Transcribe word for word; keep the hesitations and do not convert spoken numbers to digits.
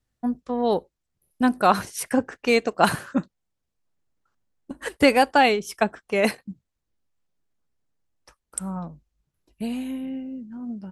本当、なんか四角形とか手堅い四角形か。えー、なんだ